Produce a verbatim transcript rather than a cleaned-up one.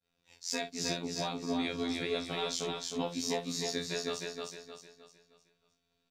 sete zero quatro seis dois seis seis nove sete sete sete